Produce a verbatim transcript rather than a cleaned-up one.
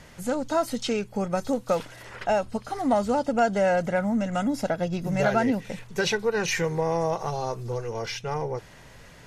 زه تاسو چې کوربتوب کو په کوم موضوعات به د درنو ملمنو سره غږیږو مهرباني وکړئ. تشکر از شما بانو آشنا و